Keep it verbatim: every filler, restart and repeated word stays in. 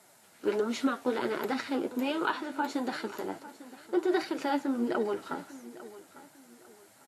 لأنه مش معقول أنا أدخل اثنين وأحذفه عشان أدخل ثلاثة. أنت دخل ثلاثة من الأول وخلاص.